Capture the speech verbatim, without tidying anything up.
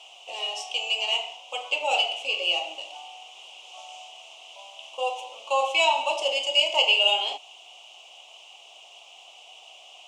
സ്കിന്നിങ്ങനെ പൊട്ടി പോലെ ഫീൽ ചെയ്യാറുണ്ട്. കോഫി കോഫി ആകുമ്പോൾ ചെറിയ ചെറിയ തരികളാണ്.